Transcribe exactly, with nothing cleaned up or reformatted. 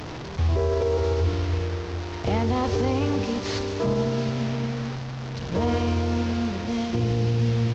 And I think it's fun.